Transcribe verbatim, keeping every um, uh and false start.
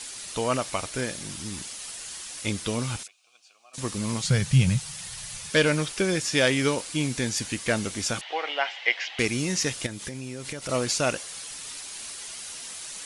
toda la parte, en todos los aspectos del ser humano, porque uno no se detiene. Pero en ustedes se ha ido intensificando, quizás por las experiencias que han tenido que atravesar